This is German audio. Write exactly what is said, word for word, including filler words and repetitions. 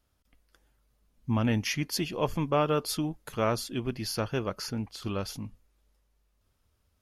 Man entschied sich offenbar dazu, Gras über die Sache wachsen zu lassen.